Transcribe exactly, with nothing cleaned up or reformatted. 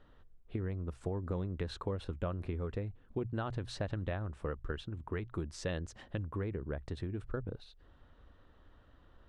Hearing the foregoing discourse of Don Quixote would not have set him down for a person of great good sense and greater rectitude of purpose.